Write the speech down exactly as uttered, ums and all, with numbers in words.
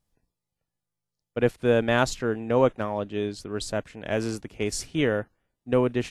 But if the master no acknowledges the reception, as is the case here, no additional